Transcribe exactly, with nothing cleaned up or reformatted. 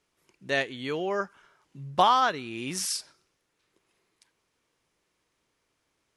that your bodies